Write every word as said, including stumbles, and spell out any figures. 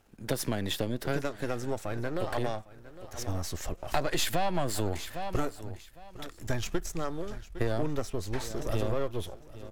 Das meine ich damit halt. Okay, dann sind wir auf einen Nenner, okay. aber das war das so voll oft. Aber ich war mal so. Ich war mal so. Dein Spitzname, ja. ohne dass du es wusstest, also ja. weil du das